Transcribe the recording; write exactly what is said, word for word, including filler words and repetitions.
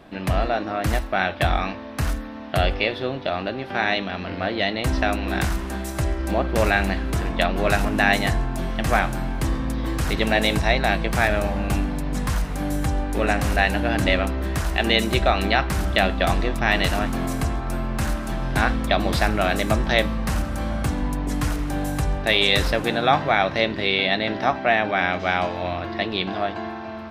Mình mở lên thôi, nhấp vào chọn, rồi kéo xuống chọn đến cái file mà mình mới giải nén xong là mod vô lăng nè, mình chọn vô lăng Hyundai nha, nhấp vào. Thì trong đây anh em thấy là cái file vô lăng Hyundai nó có hình đẹp không? Anh em chỉ còn nhấp vào chọn cái file này thôi. Đó, chọn màu xanh rồi anh em bấm thêm. Thì sau khi nó lót vào thêm thì anh em thoát ra và vào trải nghiệm thôi.